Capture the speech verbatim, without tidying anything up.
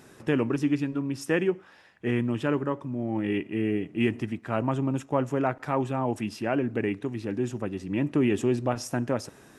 del hombre sigue siendo un misterio. Eh, no se ha logrado como eh, eh, identificar más o menos cuál fue la causa oficial, el veredicto oficial de su fallecimiento, y eso es bastante, bastante